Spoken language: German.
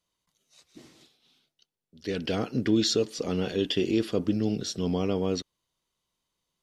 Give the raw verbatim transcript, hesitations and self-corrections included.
Der Datendurchsatz einer L T E-Verbindung ist normalerweise